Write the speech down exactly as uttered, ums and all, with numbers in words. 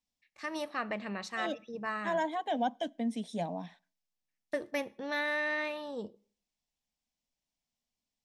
ถ้ามีความเป็นธรรมชาติให้ตึกพี่บ้างอ่ะแล้วถ้าเกิดว่าตึกเป็นสีเขียวอ่ะตึกเป็นไม่